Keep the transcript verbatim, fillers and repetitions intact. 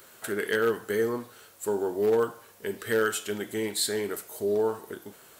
after the error of Balaam for reward, and perished in the gainsaying of Kor.